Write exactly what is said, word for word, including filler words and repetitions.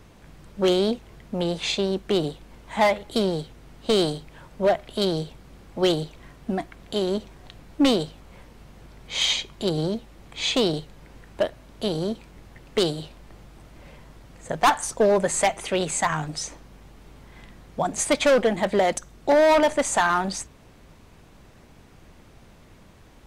we, me, she, be, her, e, he, what, e, we, m, e, me, sh, e, she, b, e, be. So that's all the set three sounds. Once the children have learnt all of the sounds,